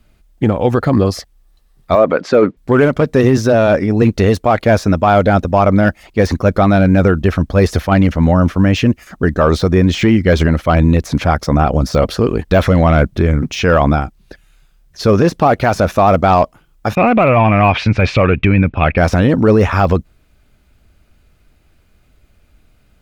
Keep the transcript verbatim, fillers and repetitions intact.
you know, overcome those. I love it. So we're going to put the, his uh, link to his podcast in the bio down at the bottom there. You guys can click on that. Another different place to find you for more information, regardless of the industry. You guys are going to find nits and facts on that one. So absolutely, definitely want to you know, share on that. So this podcast, I've thought about, I've thought about it on and off since I started doing the podcast. I didn't really have a